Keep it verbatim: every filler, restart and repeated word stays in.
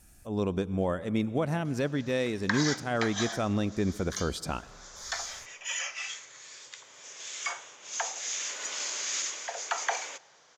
a little bit more. I mean, what happens every day is a new retiree gets on LinkedIn for the first time.